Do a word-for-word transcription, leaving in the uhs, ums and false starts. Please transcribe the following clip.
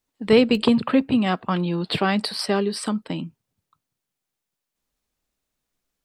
They begin creeping up on you trying to sell you something.